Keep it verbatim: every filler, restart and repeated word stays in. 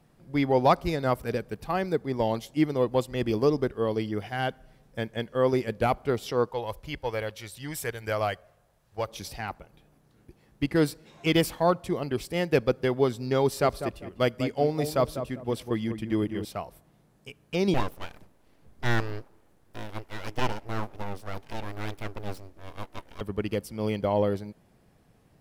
we were lucky enough that at the time that we launched, even though it was maybe a little bit early, you had an, an early adopter circle of people that had just used it and they're like, what just happened? Because it is hard to understand that, but there was no substitute. Like the like only the substitute, substitute was for you to do it yourself. Any of that. Um, I, I get it. Now there's like eight or nine companies and uh, everybody gets a million dollars and